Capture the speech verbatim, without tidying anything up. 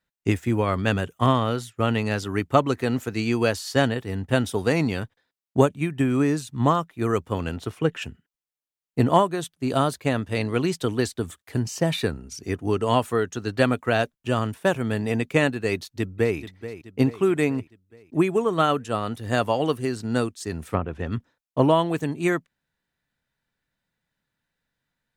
If you are Mehmet Oz running as a Republican for the U S Senate in Pennsylvania, what you do is mock your opponent's affliction. In August, the Oz campaign released a list of concessions it would offer to the Democrat John Fetterman in a candidate's debate, debate including, debate. We will allow John to have all of his notes in front of him, along with an ear